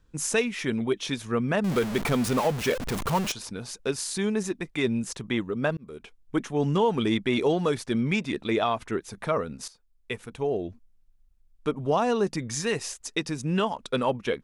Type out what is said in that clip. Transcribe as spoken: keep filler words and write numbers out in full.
sensation which is remembered becomes an object of consciousness as soon as it begins to be remembered, which will normally be almost immediately after its occurrence, if at all. But while it exists, it is not an object